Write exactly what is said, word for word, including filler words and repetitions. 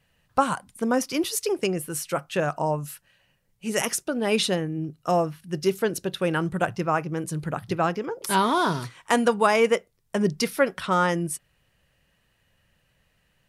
But the most interesting thing is the structure of his explanation of the difference between unproductive arguments and productive arguments. Ah. And the way that, and the different kinds